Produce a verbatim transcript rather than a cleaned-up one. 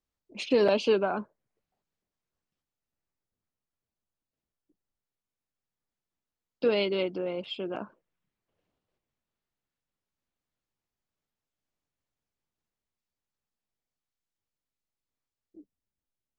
是的，是的。对对对，是的。